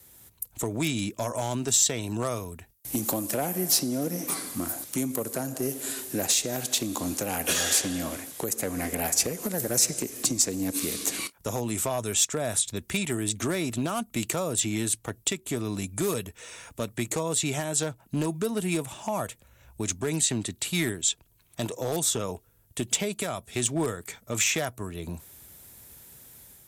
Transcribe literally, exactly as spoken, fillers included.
for we are on the same road. Incontrare il Signore, ma più importante è lasciarci incontrare dal Signore. Questa è una grazia, è quella grazia che ci insegna Pietro. The Holy Father stressed that Peter is great not because he is particularly good, but because he has a nobility of heart which brings him to tears, and also to take up his work of shepherding.